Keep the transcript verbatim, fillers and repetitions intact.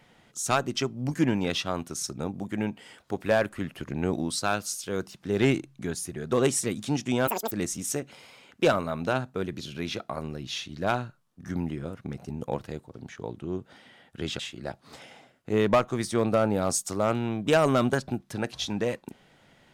sadece bugünün yaşantısını, bugünün popüler kültürünü, ulusal stereotipleri gösteriyor. Dolayısıyla İkinci Dünya Savaşı ise bir anlamda böyle bir reji anlayışıyla gümlüyor Metin'in ortaya koymuş olduğu reji anlayışıyla. Ee, Barkovizyon'dan yansıtılan bir anlamda tırnak içinde